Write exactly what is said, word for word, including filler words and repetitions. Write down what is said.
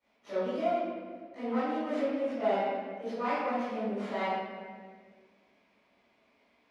So he did. And when he was in his bed, his wife went to him and said,